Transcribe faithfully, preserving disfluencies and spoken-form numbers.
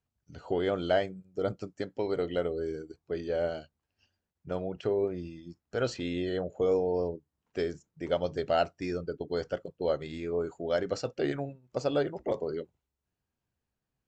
jugué online durante un tiempo, pero claro, eh, después ya no mucho. Y, pero sí, es un juego de, digamos, de party donde tú puedes estar con tus amigos y jugar y pasarte bien un, pasarla bien un rato, digamos.